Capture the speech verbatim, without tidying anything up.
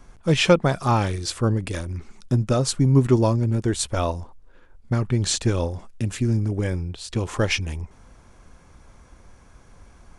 I shut my eyes firm again, and thus we moved along another spell, mounting still and feeling the wind still freshening.